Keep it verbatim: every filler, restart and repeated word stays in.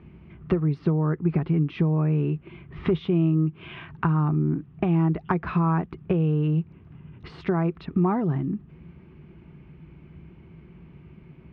the resort. We got to enjoy fishing, um, and I caught a striped marlin.